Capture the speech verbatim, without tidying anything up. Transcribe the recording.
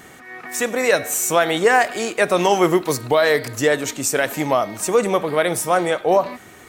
Всем привет, с вами я, и это новый выпуск баек дядюшки Серафима. Сегодня мы поговорим с вами о